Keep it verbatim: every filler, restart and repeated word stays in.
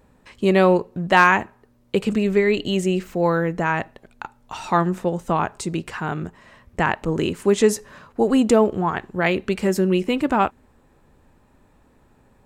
You know, that it can be very easy for that harmful thought to become that belief, which is what we don't want, right? Because when we think about